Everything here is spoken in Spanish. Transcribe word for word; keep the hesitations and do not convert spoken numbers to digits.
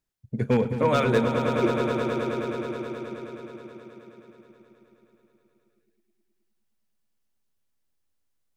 Como, no hable, no.